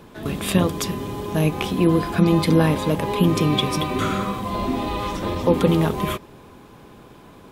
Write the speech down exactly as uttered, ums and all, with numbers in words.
It felt like you were coming to life, like a painting just opening up before